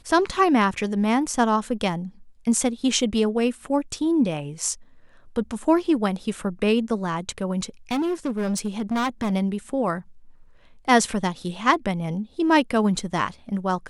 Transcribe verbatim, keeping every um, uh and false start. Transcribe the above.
Some time after, the man set off again and said he should be away fourteen days. But before he went, he forbade the lad to go into any of the rooms he had not been in before. As for that he had been in, he might go into that and welcome.